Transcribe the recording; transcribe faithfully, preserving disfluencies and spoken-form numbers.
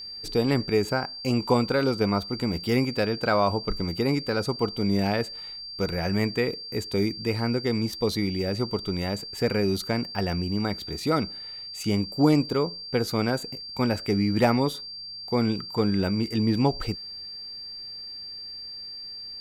Estoy en la empresa en contra de los demás porque me quieren quitar el trabajo, porque me quieren quitar las oportunidades, pues realmente estoy dejando que mis posibilidades y oportunidades se reduzcan a la mínima expresión. Si encuentro personas con las que vibramos con, con la, el mismo objetivo,